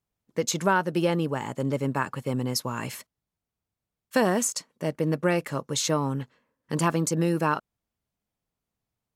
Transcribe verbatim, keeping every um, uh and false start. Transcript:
that she'd rather be anywhere than living back with him and his wife. First, there'd been the breakup with Sean, and having to move out